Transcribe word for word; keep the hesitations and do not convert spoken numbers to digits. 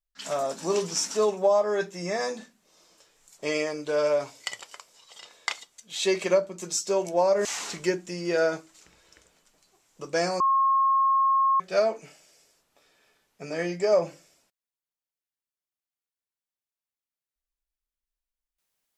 A uh, little distilled water at the end, and uh, shake it up with the distilled water to get the uh, the balance out. And there you go.